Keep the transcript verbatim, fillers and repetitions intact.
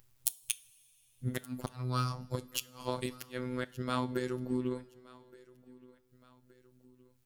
Min kwan wang mucoo i piem ngwec ma obedo gulu.